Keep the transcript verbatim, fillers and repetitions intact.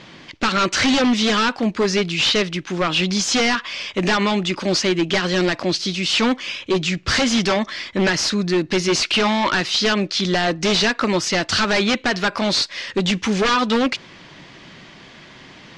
par un triumvirat composé du chef du pouvoir judiciaire, d'un membre du Conseil des gardiens de la Constitution et du président. Massoud Pezeshkian affirme qu'il a déjà commencé à travailler, pas de vacances du pouvoir donc.